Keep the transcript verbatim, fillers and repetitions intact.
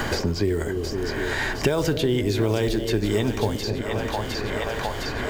Zero. Delta G is related to the endpoint.